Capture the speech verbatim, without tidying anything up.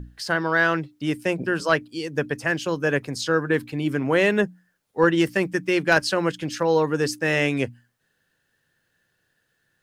next time around? Do you think there's like the potential that a conservative can even win? Or do you think that they've got so much control over this thing